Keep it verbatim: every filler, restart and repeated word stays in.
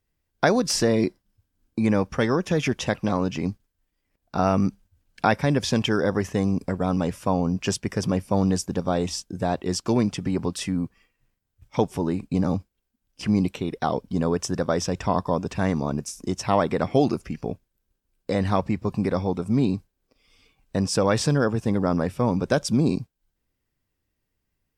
I would say, you know, prioritize your technology. Um, I kind of center everything around my phone just because my phone is the device that is going to be able to hopefully, you know, communicate out. You know, it's the device I talk all the time on. It's it's how I get a hold of people and how people can get a hold of me. And so I center everything around my phone, but that's me.